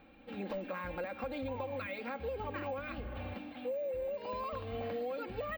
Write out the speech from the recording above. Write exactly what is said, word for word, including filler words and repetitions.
ยิงตรงกลางไปแล้วเขาจะยิงตรงไหนครับเข้าไปดูฮะโอ้โหสุดยอด